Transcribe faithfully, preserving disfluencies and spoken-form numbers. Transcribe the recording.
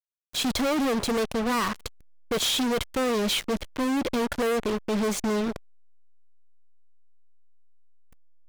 She told him to make a raft, which she would furnish with food and clothing for his need.